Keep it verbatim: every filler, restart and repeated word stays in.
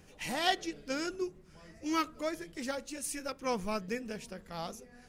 reeditando uma coisa que já tinha sido aprovada dentro desta casa,